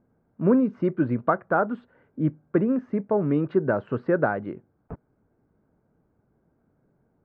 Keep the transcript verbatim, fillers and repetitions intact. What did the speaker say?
municípios impactados e principalmente da sociedade.